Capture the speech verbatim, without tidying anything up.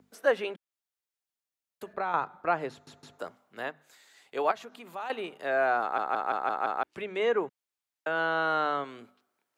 Antes da gente para a resposta, né? Eu acho que vale, uh, a, a, a, a, primeiro, uh,